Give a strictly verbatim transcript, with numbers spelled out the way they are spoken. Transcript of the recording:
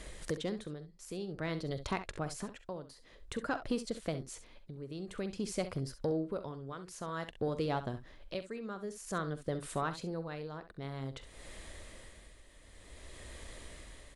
The gentleman, seeing Brandon attacked by such odds, took up his defence, and within twenty seconds all were on one side or the other, every mother's son of them fighting away like mad.